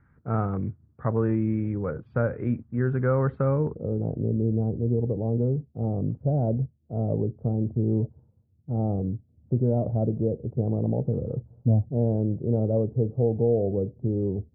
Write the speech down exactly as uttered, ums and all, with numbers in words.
um, probably, what, eight years ago or so, or not, maybe not, maybe a little bit longer, um, Chad uh, was trying to um, figure out how to get a camera on a multi-rotor. Yeah. And, you know, that was his whole goal, was to